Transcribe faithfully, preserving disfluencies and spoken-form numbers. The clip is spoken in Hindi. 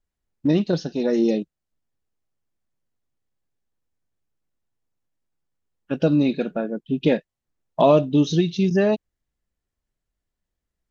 नहीं कर सकेगा ए आई। खत्म नहीं कर पाएगा, ठीक है। और दूसरी चीज है,